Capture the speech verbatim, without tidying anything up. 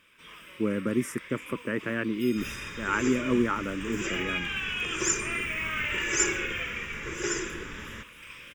وباريس الكفه بتاعتها يعني ايه مش عاليه قوي على الانتر يعني.